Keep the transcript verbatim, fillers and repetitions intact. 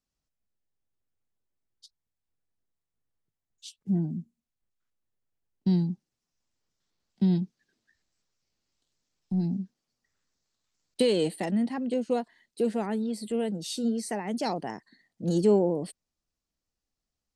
嗯嗯嗯嗯。对，反正他们就说就说啊，意思就说你信伊斯兰教的，你就